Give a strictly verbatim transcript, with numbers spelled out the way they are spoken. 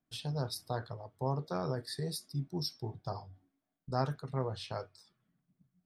destaca la porta d'accés tipus portal, d'arc rebaixat.